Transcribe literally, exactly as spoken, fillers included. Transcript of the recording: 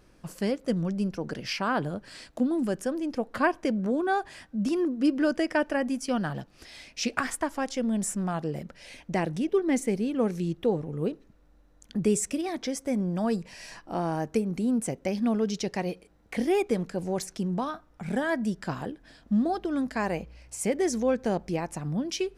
La fel de mult dintr-o greșeală, cum învățăm dintr-o carte bună din biblioteca tradițională. Și asta facem în Smart Lab. Dar Ghidul Meseriilor Viitorului descrie aceste noi uh, tendințe tehnologice care credem că vor schimba radical modul în care se dezvoltă piața muncii